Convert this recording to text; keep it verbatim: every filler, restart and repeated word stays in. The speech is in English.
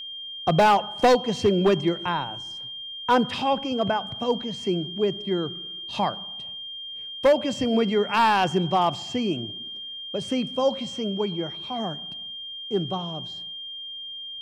about focusing with your eyes. I'm talking about focusing with your heart. Focusing with your eyes involves seeing. But see, focusing with your heart involves